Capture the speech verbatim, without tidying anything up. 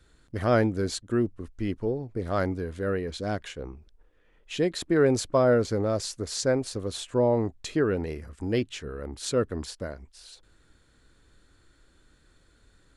Behind this group of people, behind their various actions, Shakespeare inspires in us the sense of a strong tyranny of nature and circumstance.